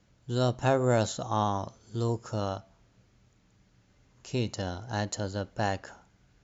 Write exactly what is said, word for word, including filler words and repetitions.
The parents are located at the back.